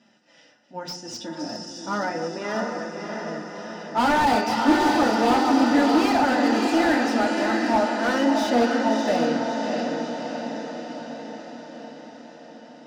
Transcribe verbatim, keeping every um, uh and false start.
More sisterhood. All right, amen. All right, we just want to welcome you here. We are in a series right now called Unshakable Faith.